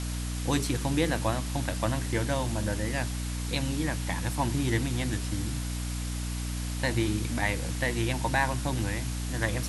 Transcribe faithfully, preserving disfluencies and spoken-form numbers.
Ôi chị không biết là có không phải có năng khiếu đâu, mà đợt đấy là em nghĩ là cả cái phòng thi đấy mình em được chín. Tại vì bài tại vì em có ba con không rồi ấy, nên là em